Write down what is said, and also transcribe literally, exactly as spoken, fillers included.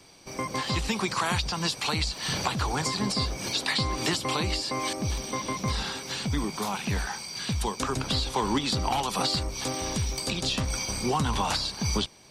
You think we crashed on this place by coincidence? Especially this place? We were brought here for a purpose, for a reason, all of us. Each one of us was